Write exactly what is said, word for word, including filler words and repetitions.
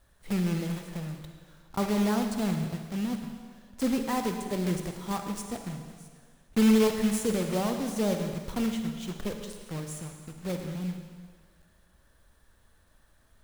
Feeling informed, I will now turn yet another to be added to the list of heartless stepmothers, whom you will consider well deserving the punishment she purchased for herself with ready money.